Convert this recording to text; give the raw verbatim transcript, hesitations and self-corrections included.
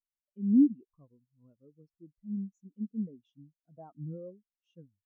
Immediate problem, however, was to obtain some information about Merle Sherman.